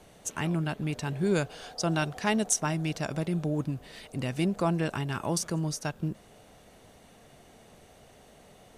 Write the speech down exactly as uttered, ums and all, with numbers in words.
hundert Metern Höhe, sondern keine zwei Meter über dem Boden, in der Windgondel einer ausgemusterten